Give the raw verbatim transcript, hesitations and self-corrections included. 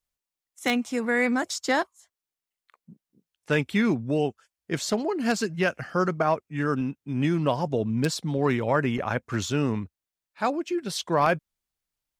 Thank you very much, Jeff. Thank you. Well, if someone hasn't yet heard about your n- new novel, Miss Moriarty, I presume, how would you describe